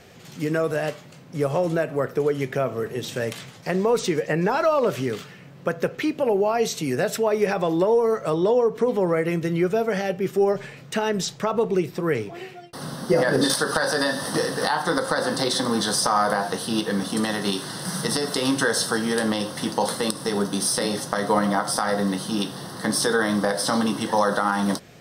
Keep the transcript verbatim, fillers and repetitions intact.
You know that your whole network, the way you cover it, is fake. And most of you, and not all of you, but the people are wise to you. That's why you have a lower a lower approval rating than you've ever had before, times probably three. Yeah, yeah, Mister President, after the presentation we just saw about the heat and the humidity, is it dangerous for you to make people think they would be safe by going outside in the heat, considering that so many people are dying?